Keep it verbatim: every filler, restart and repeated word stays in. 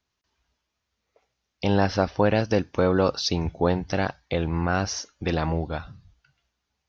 En las afueras del pueblo se encuentra el Mas de la Muga.